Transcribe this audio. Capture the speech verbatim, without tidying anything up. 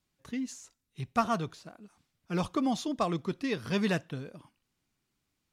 et paradoxale. Alors commençons par le côté révélateur.